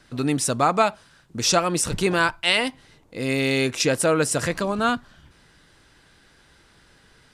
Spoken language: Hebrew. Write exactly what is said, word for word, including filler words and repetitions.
אדונים סבבה, בשאר המשחקים היה אה, אה כשיצא לו לשחק העונה,